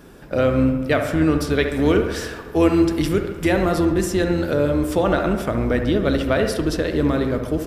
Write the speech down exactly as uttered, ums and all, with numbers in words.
Ähm, ja, fühlen uns direkt wohl. Und ich würde gerne mal so ein bisschen ähm, vorne anfangen bei dir, weil ich weiß, du bist ja ehemaliger Profi.